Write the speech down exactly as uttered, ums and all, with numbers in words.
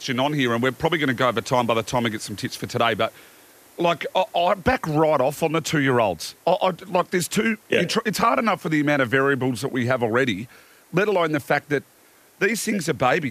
on here, and we're probably going to go over time by the time we get some tips for today, but like I, I back right off on the two-year-olds. I, I, like there's two, yeah. tr- it's hard enough for the amount of variables that we have already, let alone the fact that these things are babies.